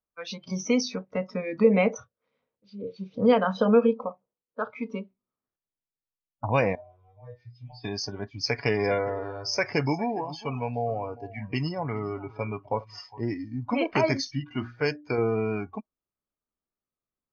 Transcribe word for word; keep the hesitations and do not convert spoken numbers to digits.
j'ai glissé sur peut-être deux mètres. J'ai, j'ai fini à l'infirmerie, quoi. Percuté. Ah ouais, ouais effectivement, c'est, ça devait être une sacrée, euh, sacrée bobo hein, sur le moment. T'as dû le bénir, le, le fameux prof. Et comment toi t'expliques le fait... Euh, comment